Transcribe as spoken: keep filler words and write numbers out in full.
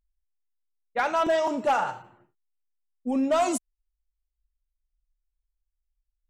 क्या नाम है उनका? उन्नीस